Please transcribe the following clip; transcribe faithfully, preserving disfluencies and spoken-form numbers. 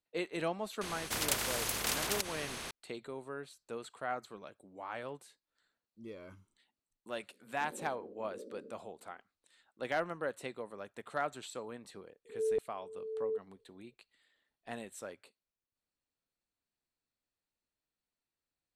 It it almost reminds me of like, remember when takeovers, those crowds were like wild? Yeah. Like that's how it was, but the whole time. Like I remember at Takeover, like the crowds are so into it because they follow the program week to week, and it's like